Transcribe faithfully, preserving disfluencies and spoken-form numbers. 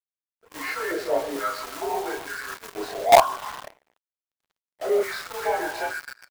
You show yourself that's a little bit different with water. I mean, you still got your temp-